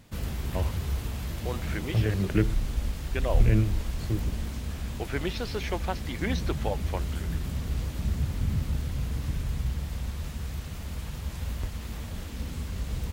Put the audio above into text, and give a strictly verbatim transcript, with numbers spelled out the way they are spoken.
Ach. Und für mich ist es, Glück. Genau. Und, und für mich ist es schon fast die höchste Form von Glück.